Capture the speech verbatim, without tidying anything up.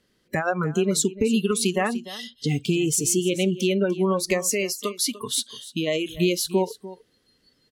mantiene su peligrosidad, ya que se siguen emitiendo algunos gases tóxicos y hay riesgo